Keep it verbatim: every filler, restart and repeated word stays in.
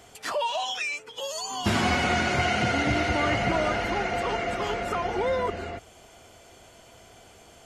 Calling all! Oh my god!